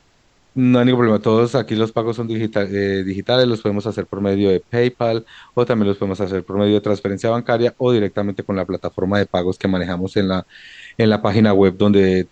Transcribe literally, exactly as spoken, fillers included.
No hay ningún problema. Todos aquí los pagos son digita- eh, digitales, los podemos hacer por medio de PayPal o también los podemos hacer por medio de transferencia bancaria o directamente con la plataforma de pagos que manejamos en la, en la página web donde